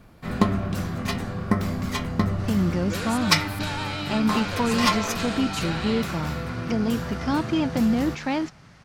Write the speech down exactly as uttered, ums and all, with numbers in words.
Thing goes wrong. And before you distribute your vehicle, delete the copy of the no transfer